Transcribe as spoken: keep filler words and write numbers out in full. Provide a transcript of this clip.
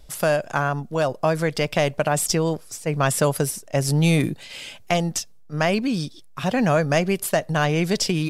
for, um, well, over a decade, but I still see myself as, as new. And maybe, I don't know, maybe it's that naivety